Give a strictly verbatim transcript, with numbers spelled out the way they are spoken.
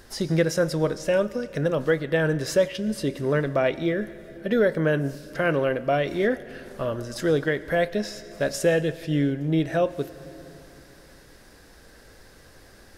so you can get a sense of what it sounds like, and then I'll break it down into sections so you can learn it by ear. I do recommend trying to learn it by ear, um, as it's really great practice. That said, if you need help with